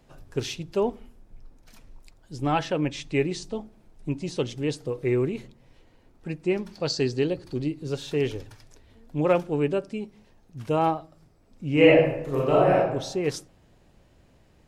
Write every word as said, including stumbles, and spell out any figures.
kršitev znaša med štiristo in tisoč dvesto evrih, pri tem pa se izdelek tudi zaseže. Moram povedati, da je prodaja posest